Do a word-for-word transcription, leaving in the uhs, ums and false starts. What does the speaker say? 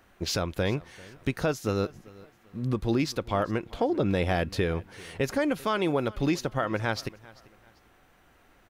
something because the the police department told them they had to. It's kind of funny when the police department has to